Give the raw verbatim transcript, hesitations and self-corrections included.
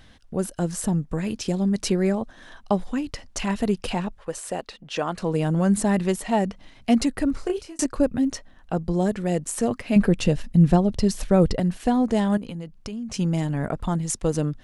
was of some bright yellow material. A white taffety cap was set jauntily on one side of his head, and to complete his equipment, a blood-red silk handkerchief enveloped his throat and fell down in a dainty manner upon his bosom.